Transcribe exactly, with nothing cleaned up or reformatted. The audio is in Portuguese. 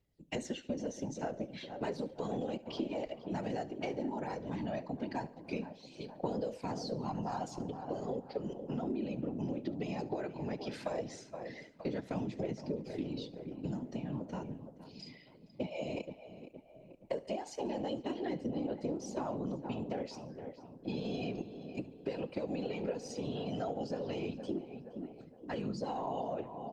essas coisas assim, sabe? Mas o pano é que, é, na verdade, é demorado, mas não é complicado, porque quando eu faço a massa do pão, que eu não me lembro muito bem agora como é que faz, porque já faz uns meses que eu fiz, não tenho anotado. É, eu tenho assim, né, na internet, né? Eu tenho salvo no Pinterest, e, e pelo que eu me lembro assim, não usa leite, aí usa óleo,